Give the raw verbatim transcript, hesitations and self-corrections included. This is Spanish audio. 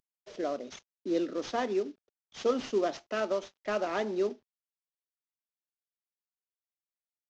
flores y el rosario son subastados cada año